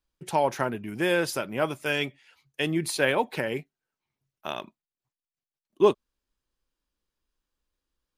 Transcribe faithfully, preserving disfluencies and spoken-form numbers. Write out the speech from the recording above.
Utah trying to do this, that, and the other thing. And you'd say, okay, um, look,